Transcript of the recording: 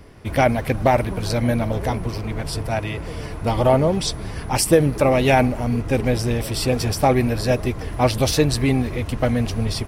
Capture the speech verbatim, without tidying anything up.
En aquest barri, precisament amb el campus universitari d'agrònoms. Estem treballant en termes d'eficiència i estalvi energètic als dos-cents vint equipaments municipals